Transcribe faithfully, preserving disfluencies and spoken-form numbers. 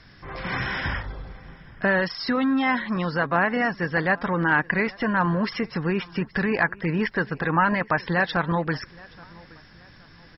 Сёння неўзабаве з ізалятару на Крэсціна мусяць выйсці тры актывісты, затрыманыя пасля Чарнобыльскай